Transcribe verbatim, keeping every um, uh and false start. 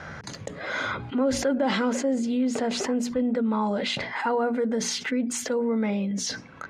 Most of the houses used have since been demolished, however the street still remains.